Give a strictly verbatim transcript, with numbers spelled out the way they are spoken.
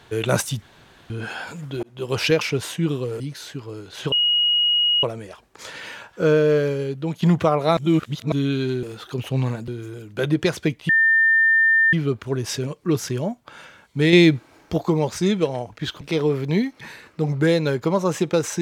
Heu, l'institut de de de recherche sur, heu, X, sur, heu, sur la mer. Heu, donc il nous parlera de de comme son nom l'in de bah, des perspectives pour l'essai l'océan. Mais pour commencer, ben, puisqu'on est revenu, donc Ben, comment ça s'est passé